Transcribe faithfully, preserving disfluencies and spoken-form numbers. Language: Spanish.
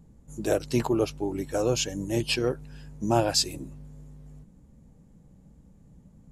De artículos publicados en Nature Magazine.